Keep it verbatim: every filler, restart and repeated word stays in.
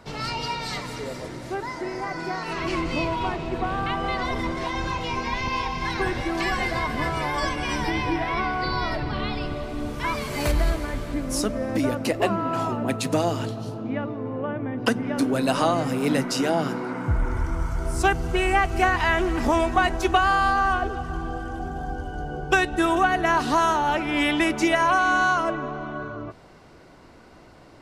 صبي كأنهم أجبال قد ولهاي الأجيال. صبي كأنهم أجبال قد ولهاي الأجيال.